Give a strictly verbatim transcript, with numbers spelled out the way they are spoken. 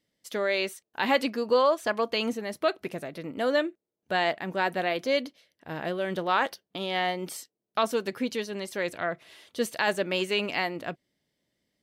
stories. I had to Google several things in this book because I didn't know them, but I'm glad that I did. Uh, I learned a lot. And also the creatures in these stories are just as amazing and uh,